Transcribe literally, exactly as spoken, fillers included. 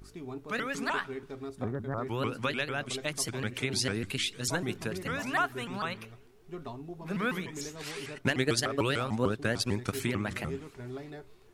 But it was not. Ez nem így történt. It was nothing like the movies. Nem igazán olyan volt ez, mint a filmeken.